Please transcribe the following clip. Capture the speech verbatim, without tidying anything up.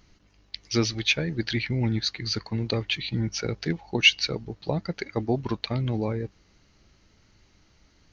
Зазвичай від регіонівських законодавчих ініціатив хочеться або плакати, або брутально лаяти.